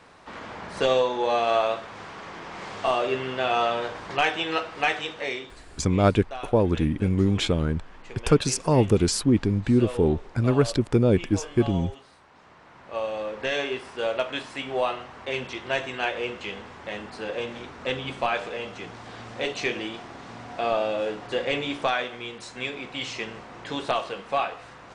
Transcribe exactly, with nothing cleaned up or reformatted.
So uh, uh, in uh, nineteen ninety-eight, there's a magic quality in moonshine. It touches all that is sweet and beautiful, and the rest of the night is hidden. Uh, there is a W C one engine, ninety-nine engine, and uh, N E five engine. Actually, uh, the N E five means new edition two thousand five.